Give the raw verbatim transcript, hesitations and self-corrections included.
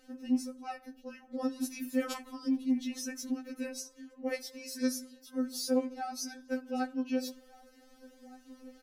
The things of black could play. One is the Pharaoh calling King G six. Look at this. White pieces. It's worth so thousand that black will just